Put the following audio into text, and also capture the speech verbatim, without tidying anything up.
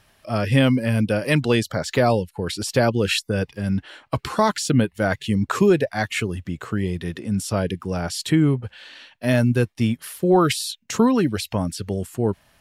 Uh, him and uh, and Blaise Pascal, of course, established that an approximate vacuum could actually be created inside a glass tube, and that the force truly responsible for